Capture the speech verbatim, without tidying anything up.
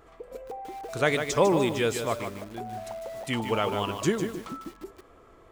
Because I could totally just fucking do what I want to do.